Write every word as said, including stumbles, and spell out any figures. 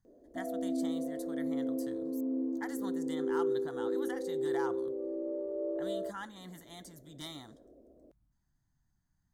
That's what they changed their Twitter handle to. I just want this damn album to come out. It was actually a good album. I mean, Kanye and his antics be damned.